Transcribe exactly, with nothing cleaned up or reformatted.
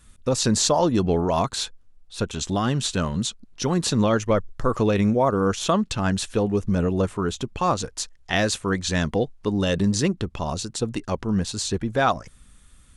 Thus, in soluble rocks, such as limestones, joints enlarged by percolating water are sometimes filled with metalliferous deposits, as, for example, the lead and zinc deposits of the upper Mississippi Valley.